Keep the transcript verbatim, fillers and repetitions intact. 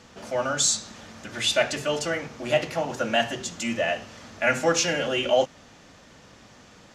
corners, the perspective filtering, we had to come up with a method to do that. And unfortunately, all